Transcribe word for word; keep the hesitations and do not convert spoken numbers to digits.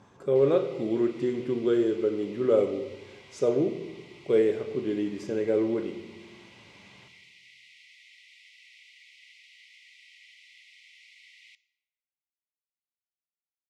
Kaolack ko wuro tengtungo e bange julagu sabu koye hakkude leydi Sénégal woni.